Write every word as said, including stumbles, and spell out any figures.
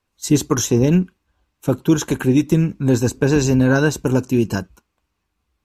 Si és procedent, factures que acreditin les despeses generades per l'activitat.